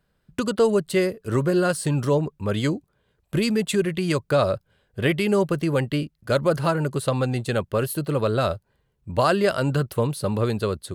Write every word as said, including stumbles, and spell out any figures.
పుట్టుకతో వచ్చే rubella syndrome మరియు ప్రీమెచ్యూరిటీ యొక్క రెటినోపతి వంటి గర్భధారణకు సంబంధించిన పరిస్థితుల వల్ల బాల్య అంధత్వం సంభవించవచ్చు.